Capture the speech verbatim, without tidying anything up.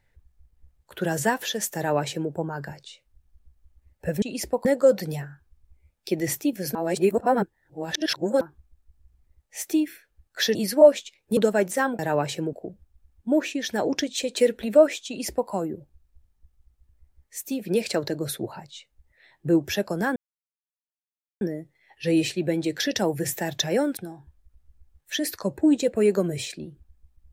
która zawsze starała się mu pomagać. Pewnie i spokojnego dnia, kiedy Steve znała jego mama, łaszczysz głowę. Steve, krzyk i złość, nie budować zamku, starała się mu. Musisz nauczyć się cierpliwości i spokoju. Steve nie chciał tego słuchać. Był przekonany, że jeśli będzie krzyczał wystarczająco, wszystko pójdzie po jego myśli.